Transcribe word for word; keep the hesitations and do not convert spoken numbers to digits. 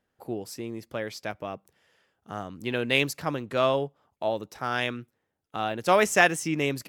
cool seeing these players step up. Um, you know, names come and go all the time. Uh, and it's always sad to see names